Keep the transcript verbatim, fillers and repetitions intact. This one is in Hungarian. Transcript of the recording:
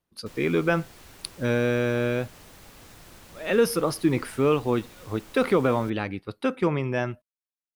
élőben. Ö, először azt tűnik föl, hogy, hogy tök jó be van világítva, tök jó minden,